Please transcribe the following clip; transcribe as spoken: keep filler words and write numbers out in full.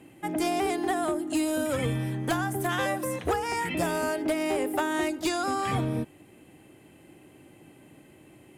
I didn't know you. Lost times, where gone they find you?